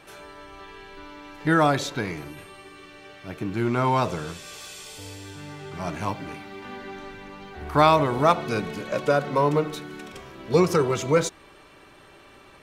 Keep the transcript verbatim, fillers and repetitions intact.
Here I stand. I can do no other. God help me. The crowd erupted at that moment. Luther was whistling.